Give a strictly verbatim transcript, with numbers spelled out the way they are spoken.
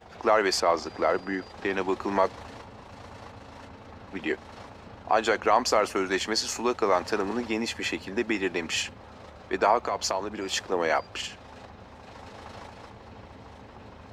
ve sazlıklar, büyüklüklerine bakılmak biliyor. Ancak Ramsar Sözleşmesi sulak alan tanımını geniş bir şekilde belirlemiş ve daha kapsamlı bir açıklama yapmış.